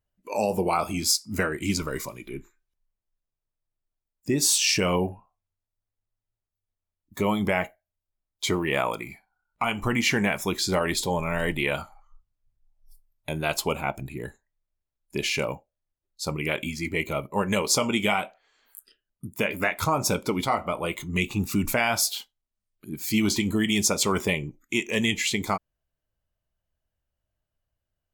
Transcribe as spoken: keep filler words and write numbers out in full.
all the while he's very he's a very funny dude. This show, going back to reality, I'm pretty sure Netflix has already stolen our idea. And that's what happened here. This show. Somebody got Easy Bake Oven. Or no, somebody got that that concept that we talked about, like making food fast, fewest ingredients, that sort of thing. It, an interesting concept.